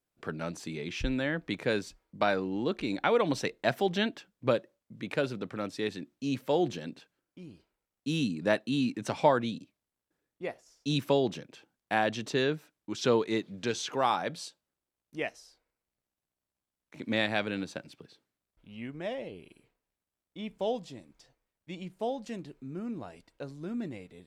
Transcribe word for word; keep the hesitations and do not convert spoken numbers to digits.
pronunciation there, because by looking, I would almost say effulgent, but because of the pronunciation, effulgent. E. E. That E, it's a hard E. Yes. Effulgent. Adjective. So it describes. Yes. May I have it in a sentence, please? You may. Effulgent. The effulgent moonlight illuminated